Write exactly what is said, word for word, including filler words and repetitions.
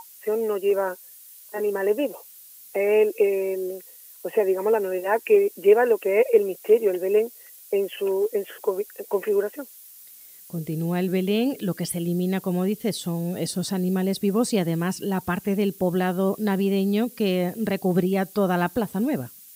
no lleva animales vivos. El, el, o sea, digamos, la novedad que lleva lo que es el misterio, el Belén en su, en su configuración. Continúa el Belén, lo que se elimina, como dices, son esos animales vivos y además la parte del poblado navideño que recubría toda la Plaza Nueva.